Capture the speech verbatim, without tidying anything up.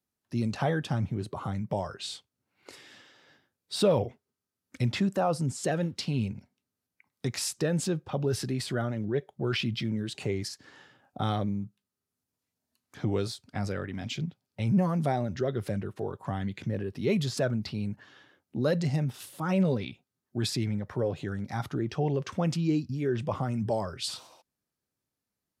the entire time he was behind bars. So, in two thousand seventeen, extensive publicity surrounding Rick Wershe Junior's case, um, who was, as I already mentioned, a nonviolent drug offender for a crime he committed at the age of seventeen, led to him finally receiving a parole hearing after a total of twenty-eight years behind bars.